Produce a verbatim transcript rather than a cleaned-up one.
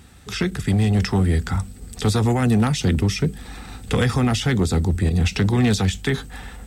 Krzyk w imieniu człowieka, to zawołanie naszej duszy, to echo naszego zagubienia, szczególnie zaś tych,